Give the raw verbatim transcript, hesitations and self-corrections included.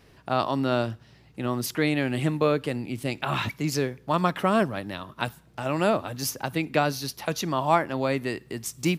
uh, on the you know on the screen or in a hymn book, and you think, ah, oh, these are. Why am I crying right now? I I don't know. I just I think God's just touching my heart in a way that it's deep